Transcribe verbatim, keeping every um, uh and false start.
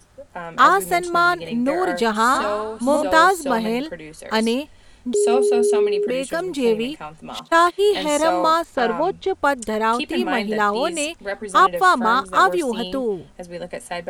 આ સન્માન નૂરજહાં, મુમતાઝ મહેલ અને બેગમ જેવી શાહી હેરમમાં સર્વોચ્ચ પદ ધરાવતી મહિલાઓને આપવામાં આવ્યું હતું.